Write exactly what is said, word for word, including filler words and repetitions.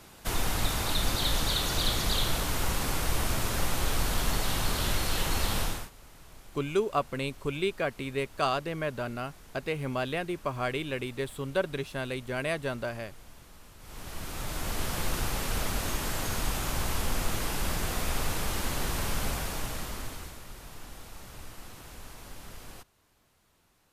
ਕੁੱਲੂ ਆਪਣੀ ਖੁੱਲ੍ਹੀ ਘਾਟੀ ਦੇ ਘਾਹ ਦੇ ਮੈਦਾਨਾਂ ਅਤੇ ਹਿਮਾਲਿਆ ਦੀ ਪਹਾੜੀ ਲੜੀ ਦੇ ਸੁੰਦਰ ਦ੍ਰਿਸ਼ਾਂ ਲਈ ਜਾਣਿਆ ਜਾਂਦਾ ਹੈ।